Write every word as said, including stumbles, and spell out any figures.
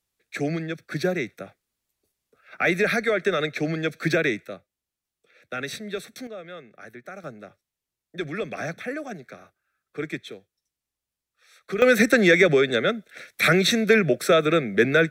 교문 옆 그 자리에 있다. 아이들 하교할 때 나는 교문 옆 그 자리에 있다. 나는 심지어 소풍 가면 아이들 따라간다. 근데 물론 마약 팔려고 하니까 그렇겠죠. 그러면서 했던 이야기가 뭐였냐면 당신들 목사들은 맨날